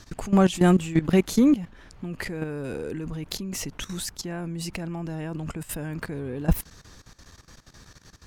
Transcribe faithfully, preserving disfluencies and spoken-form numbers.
Du coup, moi, je viens du breaking. Donc, euh, le breaking, c'est tout ce qu'il y a musicalement derrière. Donc, le funk, euh, la